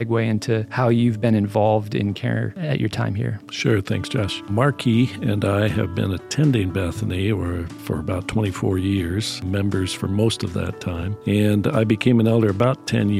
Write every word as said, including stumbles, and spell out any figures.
segue into how you've been involved in care at your time here. Sure. Thanks, Josh. Marquis and I have been attending Bethany or for about twenty-four years, members for most of that time. And I became an elder about ten